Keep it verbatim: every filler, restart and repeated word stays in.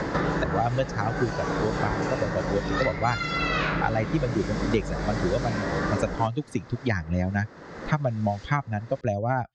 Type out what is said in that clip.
แต่ว่าเมื่อเช้าคุยกับโค้ชฟ้าก็บอกกับโค้ชก็บอกว่าอะไรที่มันอยู่บนเด็กมันถือว่ามันมันสะท้อนทุกสิ่งทุกอย่างแล้วนะถ้ามันมองภาพนั้นก็แปลว่า